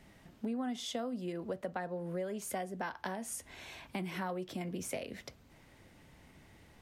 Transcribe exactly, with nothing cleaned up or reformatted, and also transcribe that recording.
We want to show you what the Bible really says about us and how we can be saved.